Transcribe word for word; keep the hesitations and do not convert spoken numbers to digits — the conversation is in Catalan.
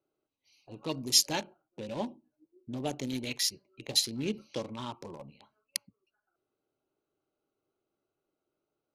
El cop d'estat, però, no va tenir èxit i Casimir tornà a Polònia.